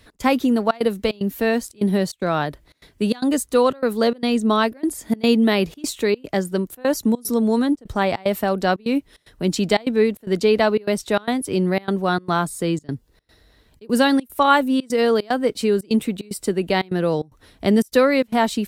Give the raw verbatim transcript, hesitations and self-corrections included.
taking the weight of being first in her stride. The youngest daughter of Lebanese migrants, Haneen made history as the first Muslim woman to play A F L W when she debuted for the G W S Giants in round one last season. It was only five years earlier that she was introduced to the game at all, and the story of how she